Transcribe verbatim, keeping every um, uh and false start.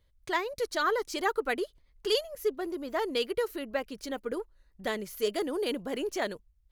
Client చాలా చిరాకు పడి, క్లీనింగ్ సిబ్బంది మీద నెగటివ్ ఫీడ్బ్యాక్ ఇచ్చినప్పుడు దాని సెగను నేను భరించాను.